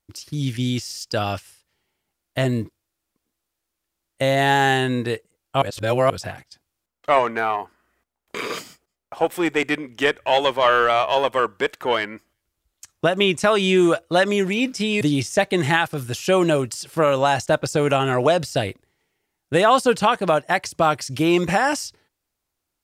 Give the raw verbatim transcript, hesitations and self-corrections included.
T V stuff, and and oh, so that world was hacked. Oh no! Hopefully they didn't get all of our uh, all of our Bitcoin. Let me tell you. Let me read to you the second half of the show notes for our last episode on our website. They also talk about Xbox Game Pass.